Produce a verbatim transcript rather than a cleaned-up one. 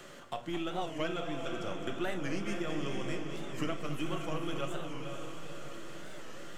Appeal लगा, file appeal तक जाओ, रिप्लाई नहीं भी किया उन लोगों ने, फिर आप कंज्यूमर फोरम में जा सकते हो।